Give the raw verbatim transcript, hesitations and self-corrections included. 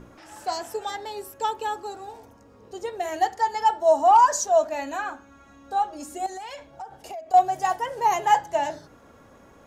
सासू माँ मैं इसका क्या करूँ? तुझे मेहनत करने का बहुत शौक है ना, तो अब इसे ले और खेतों में जाकर मेहनत कर।